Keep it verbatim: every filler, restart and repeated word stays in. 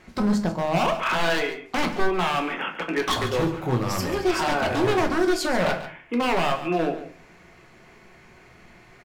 ってましたか？はい、結構な雨だったんですけど。結構な雨。そうでしたか。はい、今はどうでしょう？今はもう